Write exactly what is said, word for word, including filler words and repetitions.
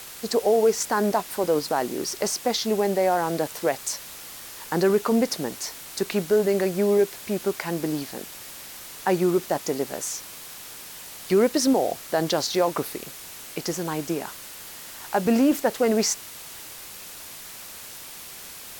to always stand up for those values, especially when they are under threat, and a recommitment to keep building a Europe people can believe in, a Europe that delivers. Europe is more than just geography. It is an idea. I believe that when we